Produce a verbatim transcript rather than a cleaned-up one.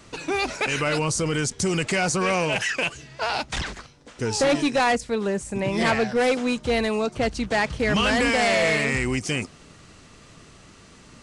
Anybody want some of this tuna casserole? Thank she, you guys for listening. Yeah. Have a great weekend, and we'll catch you back here Monday. Monday, we think.